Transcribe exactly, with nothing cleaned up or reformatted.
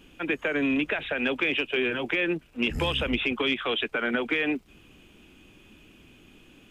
De estar en mi casa en Neuquén, yo soy de Neuquén, mi esposa, mis cinco hijos están en Neuquén.